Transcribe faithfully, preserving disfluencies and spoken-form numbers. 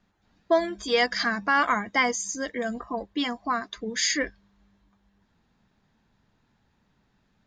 丰捷卡巴尔代斯人口变化图示